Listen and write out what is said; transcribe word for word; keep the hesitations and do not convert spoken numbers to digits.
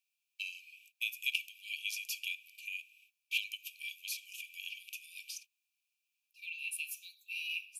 it, it can be really easy to get kind of jumping from every single thing that you hear to the next. Totally, so it's more waves